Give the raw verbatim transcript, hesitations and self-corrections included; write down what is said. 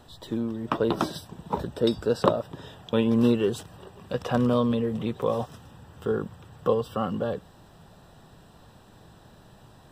To replace, to take this off, what you need is a ten millimeter deep well for both front and back.